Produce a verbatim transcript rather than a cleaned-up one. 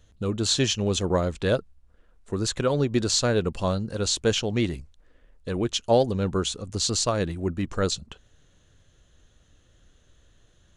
No decision was arrived at, for this could only be decided upon at a special meeting, at which all the members of the society would be present.